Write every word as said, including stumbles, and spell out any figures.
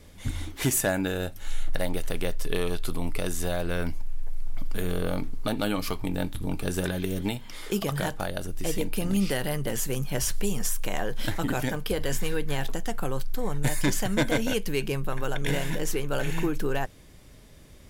hiszen ö, rengeteget ö, tudunk ezzel, ö, nagyon sok mindent tudunk ezzel elérni. Igen, akár hát pályázati egyébként minden rendezvényhez pénz kell. Akartam Igen. kérdezni, hogy nyertetek a lottón? Mert hiszen minden hétvégén van valami rendezvény, valami kultúrát.